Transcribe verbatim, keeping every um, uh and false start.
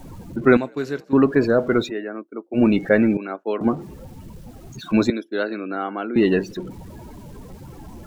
El problema puede ser tú lo que sea, pero si ella no te lo comunica de ninguna forma, es como si no estuvieras haciendo nada malo y ella es